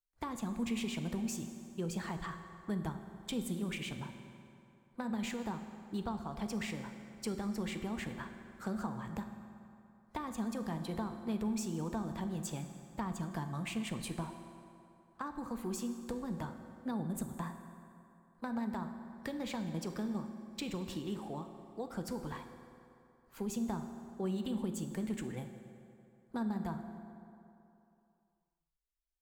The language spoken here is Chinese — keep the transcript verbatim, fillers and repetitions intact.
大强不知是什么东西，有些害怕，问道：“这次又是什么？”曼曼说道：“你抱好它就是了，就当做是标水吧，很好玩的。”大强就感觉到那东西游到了他面前，大强赶忙伸手去抱。阿布和福星都问道：“那我们怎么办？”曼曼道：“跟得上你们就跟了，这种体力活我可做不来。”福星道：“我一定会紧跟着主人。”曼曼道：